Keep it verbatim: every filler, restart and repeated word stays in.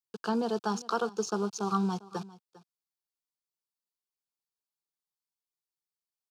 камерада Аскаровду сабап салганын айтты.